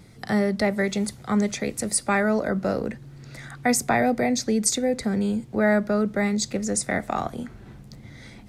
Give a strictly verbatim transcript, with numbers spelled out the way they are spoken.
a divergence on the traits of spiral or bode. Our spiral branch leads to Rotoni, where our bode branch gives us Farfalle.